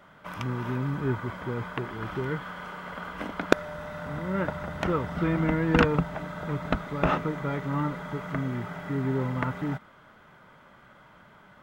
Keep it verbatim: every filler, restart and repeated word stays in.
Milligan is the slush pit right there. Alright, so same area with the splash plate back on it, put some of these screwy little notches.